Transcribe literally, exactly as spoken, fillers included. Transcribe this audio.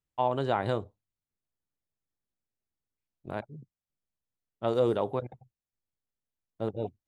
O nó dài hơn. Đấy. Ừ ừ đậu que. Ừ ừ